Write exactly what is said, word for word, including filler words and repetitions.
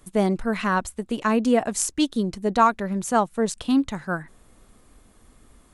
Then perhaps that the idea of speaking to the doctor himself first came to her.